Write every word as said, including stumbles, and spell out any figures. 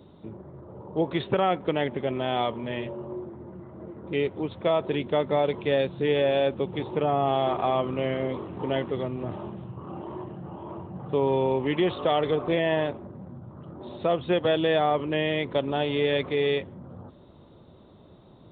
वो किस तरह कनेक्ट करना है आपने, कि उसका तरीकाकार कैसे है, तो किस तरह आपने कनेक्ट करना। तो वीडियो स्टार्ट करते हैं। सबसे पहले आपने करना ये है कि